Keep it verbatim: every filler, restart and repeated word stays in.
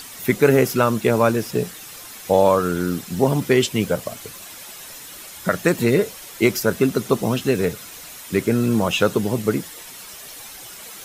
फ़िक्र है इस्लाम के हवाले से, और वो हम पेश नहीं कर पाते। करते थे, एक सर्किल तक तो पहुँच ले रहे, लेकिन माशरा तो बहुत बड़ी